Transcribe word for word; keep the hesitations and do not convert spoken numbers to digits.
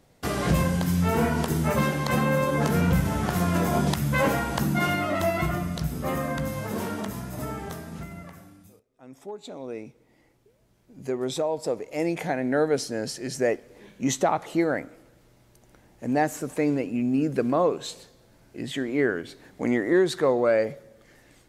Unfortunately, the result of any kind of nervousness is that you stop hearing. And that's the thing that you need the most, is your ears. When your ears go away,